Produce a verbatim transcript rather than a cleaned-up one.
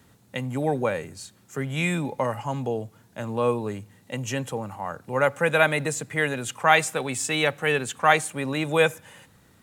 and your ways, for you are humble and lowly and gentle in heart. Lord, I pray that I may disappear, that it's Christ that we see. I pray that it's Christ we leave with.